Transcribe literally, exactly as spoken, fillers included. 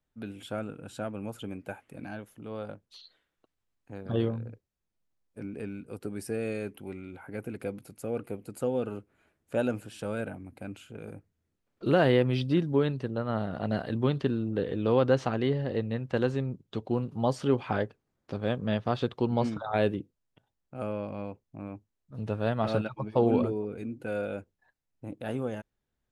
بالشعب الشعب المصري من تحت، يعني عارف اللي هو ايوه. آه، ال- الأتوبيسات والحاجات اللي كانت بتتصور كانت بتتصور فعلا في الشوارع، ما كانش. لا، هي مش دي البوينت اللي انا انا البوينت اللي اللي هو داس عليها، ان انت لازم تكون مصري وحاجه. انت فاهم؟ ما ينفعش تكون مصري مم. عادي. اه اه اه انت فاهم؟ اه عشان لما تاخد بيقول حقوقك. له انت، ايوه يعني